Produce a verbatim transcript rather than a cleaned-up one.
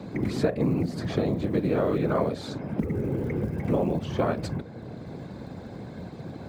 Give you settings to change your video, you know, it's normal shite.